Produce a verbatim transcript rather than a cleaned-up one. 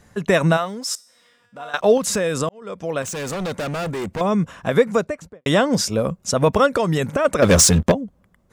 alternance dans la haute saison, là, pour la saison notamment des pommes. Avec votre expérience, là, ça va prendre combien de temps à traverser le pont?